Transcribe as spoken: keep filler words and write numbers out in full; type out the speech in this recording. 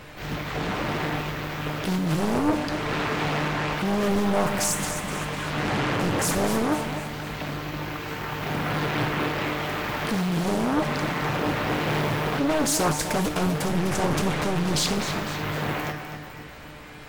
Next, exhale, inhale. No thought can enter without your permission.